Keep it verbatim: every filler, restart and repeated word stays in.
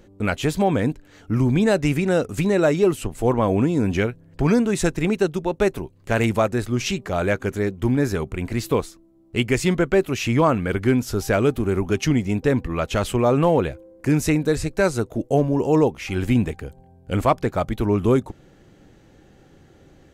În acest moment, lumina divină vine la el sub forma unui înger, punându-i să trimită după Petru, care îi va desluși calea către Dumnezeu prin Hristos. Îi găsim pe Petru și Ioan mergând să se alăture rugăciunii din templu la ceasul al nouălea, când se intersectează cu omul olog și îl vindecă. În Fapte, capitolul doi,